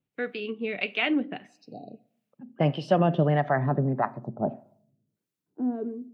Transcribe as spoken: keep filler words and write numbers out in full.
for being here again with us today. Thank you so much, Alina, for having me back. It's a pleasure. Um,